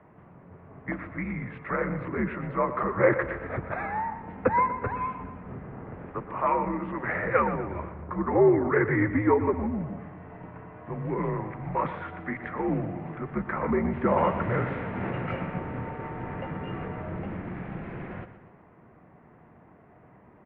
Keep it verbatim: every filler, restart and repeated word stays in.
If these translations are correct, the powers of hell could already be on the move. The world must be told of the coming darkness.